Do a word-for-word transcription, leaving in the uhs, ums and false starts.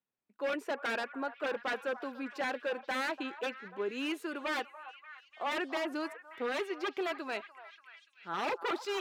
कोण सकारात्मक करपाचो तूं विचार करता ही एक बरी सुरवात. अर्दे झूज थंयच जिखलें तुवें. हांव खोशी.